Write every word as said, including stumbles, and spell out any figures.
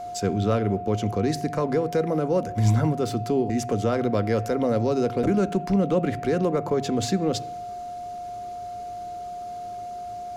se u Zagrebu počnu koristiti kao geotermalne vode. Mi znamo da su tu ispod Zagreba geotermalne vode, dakle bilo je tu puno dobrih prijedloga koje ćemo sigurno